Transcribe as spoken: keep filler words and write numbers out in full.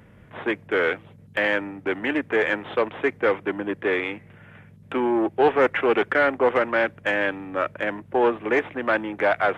sector and the military and some sector of the military to overthrow the current government and uh, impose Leslie Manninga as